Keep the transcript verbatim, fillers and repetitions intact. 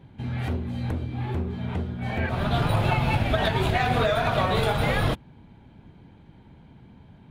มันจะมีแค่ตัวแล้วตอนนี้ครับ